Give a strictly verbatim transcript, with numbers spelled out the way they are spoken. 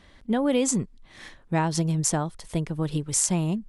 No, it isn't. Rousing himself to think of what he was saying,